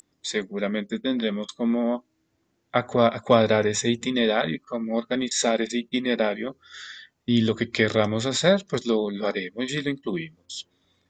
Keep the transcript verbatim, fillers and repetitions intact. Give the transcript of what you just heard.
Seguramente tendremos cómo a, cua- a cuadrar ese itinerario y cómo organizar ese itinerario y lo que querramos hacer, pues lo, lo haremos y lo incluimos.